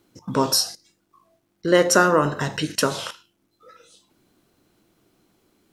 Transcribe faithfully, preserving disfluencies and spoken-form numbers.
but later on I picked up.